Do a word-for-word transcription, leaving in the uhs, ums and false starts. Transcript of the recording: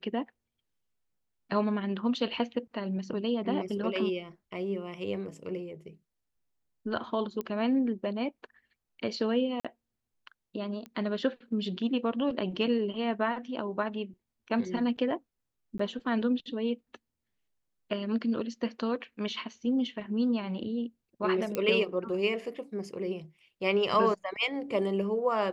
كده، هما ما عندهمش الحس بتاع المسؤولية ده اللي هو كان. المسؤولية، ايوه هي المسؤولية دي. لا خالص. وكمان البنات شوية، يعني انا بشوف مش جيلي، برضو الاجيال اللي هي بعدي او بعدي كام مم. سنة كده، بشوف عندهم شوية آه، ممكن نقول استهتار، مش حاسين مش فاهمين يعني ايه واحدة المسؤولية متجوزة. برضو هي الفكرة في المسؤولية. يعني اه بس زمان كان اللي هو